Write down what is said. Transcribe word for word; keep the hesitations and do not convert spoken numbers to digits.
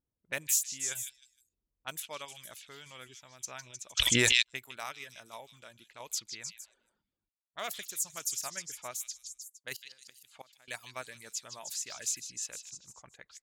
wenn's die Anforderungen erfüllen oder wie soll man sagen, wenn's auch die Regularien erlauben, da in die Cloud zu gehen. Aber vielleicht jetzt nochmal zusammengefasst, welche, welche Vorteile haben wir denn jetzt, wenn wir auf C I C D setzen im Kontext?